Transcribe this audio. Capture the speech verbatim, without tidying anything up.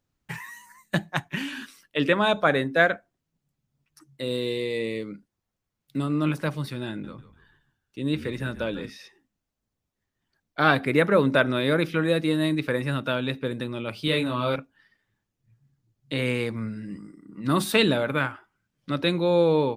El tema de aparentar eh, no, no le está funcionando. Tiene diferencias notables. Ah, quería preguntar, Nueva York y Florida tienen diferencias notables, pero en tecnología innovador, eh, no sé, la verdad. No tengo